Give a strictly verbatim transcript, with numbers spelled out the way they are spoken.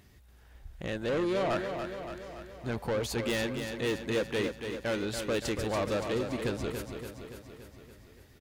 And there we are. And of course, again, it, the update, or the display takes a while to update because of